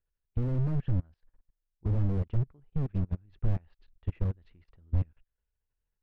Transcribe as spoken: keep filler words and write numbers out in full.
He lay motionless, with only a gentle heaving of his breast to show that he still lived.